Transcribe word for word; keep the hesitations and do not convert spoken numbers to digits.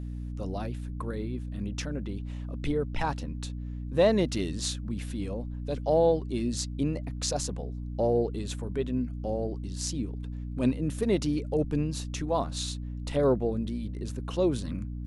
The life, grave, and eternity appear patent. Then it is, we feel, that all is inaccessible, all is forbidden, all is sealed. When infinity opens to us, terrible indeed is the closing